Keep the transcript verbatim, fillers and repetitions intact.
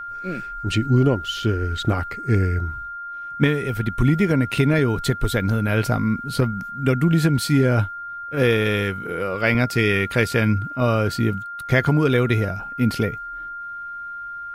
mm. man sige, udenomssnak. Øh. Men fordi politikerne kender jo tæt på sandheden alle sammen, så når du ligesom siger, øh, ringer til Christian og siger, kan jeg komme ud og lave det her indslag?